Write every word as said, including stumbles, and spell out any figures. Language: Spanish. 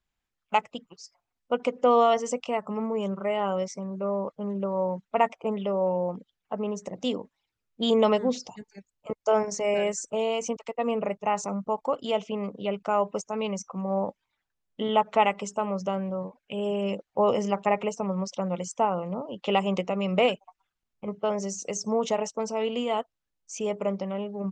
prácticos, porque todo a veces se queda como muy enredado, es en lo, en lo, prac- en lo administrativo y no me Mm, gusta. entiendo, claro. Entonces, eh, siento que también retrasa un poco y al fin y al cabo, pues también es como la cara que estamos dando, eh, o es la cara que le estamos mostrando al Estado, ¿no? Y que la gente también ve. Entonces, es mucha responsabilidad si de pronto en algún